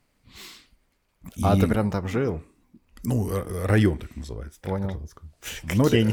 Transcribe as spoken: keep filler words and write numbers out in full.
И... А ты прям там жил? Ну, район так называется. Понял. Так, ну, ре-